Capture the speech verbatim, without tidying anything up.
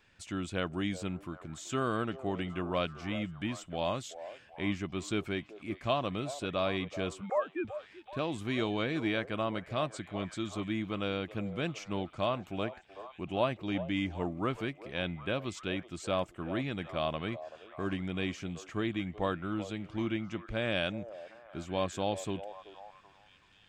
Investors have reason for concern, according to Rajiv Biswas, Asia-Pacific economist at I H S Markit, tells V O A the economic consequences of even a conventional conflict would likely be horrific and devastate the South Korean economy, hurting the nation's trading partners, including Japan. Biswas also